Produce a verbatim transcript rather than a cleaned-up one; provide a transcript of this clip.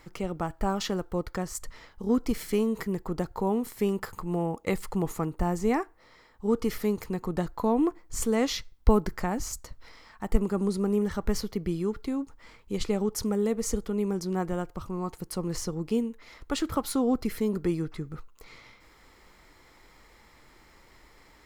בקר באתר של הפודקאסט רותי פינק נקודה קום, פינק כמו F כמו פנטזיה, רותי פינק נקודה קום סלש פודקאסט. אתם גם מוזמנים לחפש אותי ביוטיוב, יש לי ערוץ מלא בסרטונים על תזונה דלת פחמימות וצום לסירוגין, פשוט חפשו רותי פינק ביוטיוב.